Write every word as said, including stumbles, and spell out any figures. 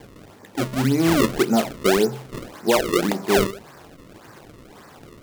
If you knew you could not fail, what would you do?